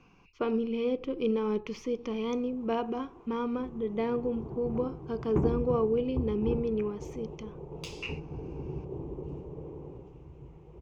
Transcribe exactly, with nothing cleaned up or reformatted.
Familia yetu ina watu sita, yaani baba, mama, dadangu mkubwa, kaka zangu wawili na mimi ni wa sita.